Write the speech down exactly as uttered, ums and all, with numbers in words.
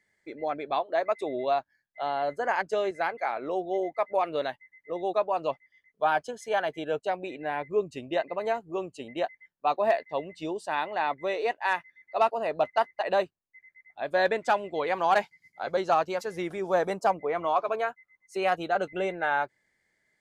bị mòn bị bóng. Đấy, bác chủ uh, uh, rất là ăn chơi, dán cả logo carbon rồi này, logo carbon rồi. Và chiếc xe này thì được trang bị là gương chỉnh điện các bác nhé, gương chỉnh điện và có hệ thống chiếu sáng là vê ét a. Các bác có thể bật tắt tại đây. Đấy, về bên trong của em nó đây. Đấy, bây giờ thì em sẽ review về bên trong của em nó các bác nhé. Xe thì đã được lên là